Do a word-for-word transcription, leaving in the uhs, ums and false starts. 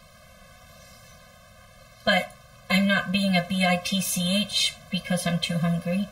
But I'm not being a bitch because I'm too hungry.